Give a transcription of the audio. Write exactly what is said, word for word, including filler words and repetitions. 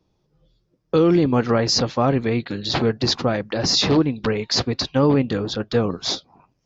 Early motorized safari vehicles were described as shooting brakes with no windows or doors.